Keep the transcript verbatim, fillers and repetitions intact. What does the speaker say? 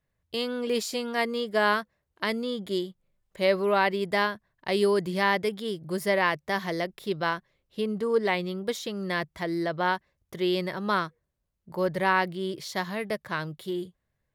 ꯏꯪ ꯂꯤꯁꯤꯡ ꯑꯅꯤꯒ ꯑꯅꯤꯒꯤ ꯐꯦꯕ꯭ꯔꯨꯋꯥꯔꯤꯗ ꯑꯌꯣꯙ꯭ꯌꯥꯗꯒꯤ ꯒꯨꯖꯔꯥꯠꯇ ꯍꯜꯂꯛꯈꯤꯕ ꯍꯤꯟꯗꯨ ꯂꯥꯏꯅꯤꯡꯕꯁꯤꯡꯅ ꯊꯜꯂꯕ ꯇ꯭ꯔꯦꯟ ꯑꯃ ꯒꯣꯙ꯭ꯔꯥꯒꯤ ꯁꯍꯔꯗ ꯈꯥꯝꯈꯤ꯫